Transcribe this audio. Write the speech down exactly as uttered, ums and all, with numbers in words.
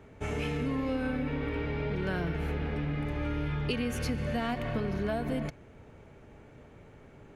Pure love. It is to that beloved